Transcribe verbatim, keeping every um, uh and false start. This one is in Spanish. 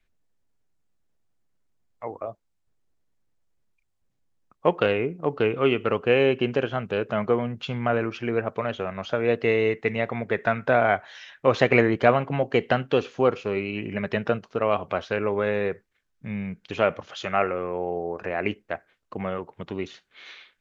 Ah, wow. Ok, ok. Oye, pero qué, qué interesante, ¿eh? Tengo que ver un chin más de lucha libre japonesa. No sabía que tenía como que tanta, o sea, que le dedicaban como que tanto esfuerzo y, le metían tanto trabajo para hacerlo ver, mm, tú sabes, profesional o realista, como, como tú dices.